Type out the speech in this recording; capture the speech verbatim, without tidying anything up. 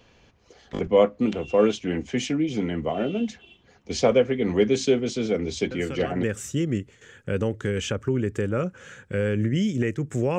the Department of Forestry and Fisheries and Environment, the South African Weather Services and the City of Johannesburg. Mercier, mais euh, donc Chapelot, il était là. Euh, lui, il est au pouvoir